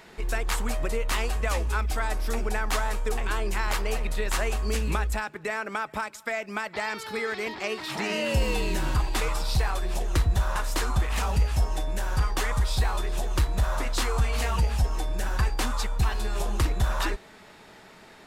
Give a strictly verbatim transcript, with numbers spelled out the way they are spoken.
Think sweet, but it ain't though. I'm tried true when I'm riding through. I ain't hiding, they can just hate me. My top it down and my pockets fat and my dimes clearer than H D. I'm blessed shouting. I'm stupid, ho. I'm rapping shouting. Bitch, you ain't know. I Gucci partner.